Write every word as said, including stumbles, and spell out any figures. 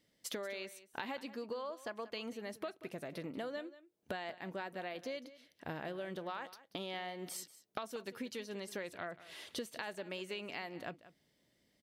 stories. I had to Google several things in this book because I didn't know them, but I'm glad that I did. Uh, I learned a lot. And also the creatures in these stories are just as amazing and uh,